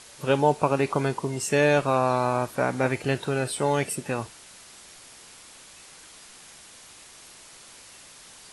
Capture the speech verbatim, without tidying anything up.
vraiment parler comme un commissaire, à, enfin, avec l'intonation, et cetera.